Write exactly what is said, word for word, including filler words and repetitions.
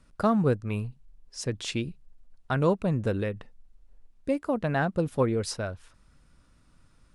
"Come with me," said she, and opened the lid. "Pick out an apple for yourself."